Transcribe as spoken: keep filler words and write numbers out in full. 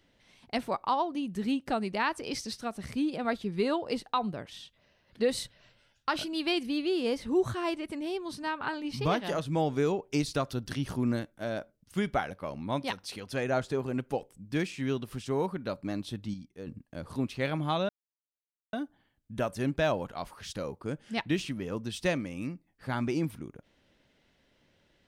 En voor al die drie kandidaten is de strategie en wat je wil is anders. Dus als je niet weet wie wie is, hoe ga je dit in hemelsnaam analyseren? Wat je als mol wil, is dat er drie groene uh, vuurpijlen komen. Want ja. dat scheelt tweeduizend euro in de pot. Dus je wil ervoor zorgen dat mensen die een uh, groen scherm hadden, dat hun pijl wordt afgestoken. Ja. Dus je wil de stemming gaan beïnvloeden.